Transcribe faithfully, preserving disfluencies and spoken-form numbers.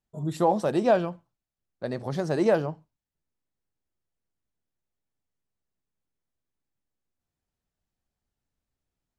Oui, Florent, ça dégage, hein. L'année prochaine, ça dégage, hein.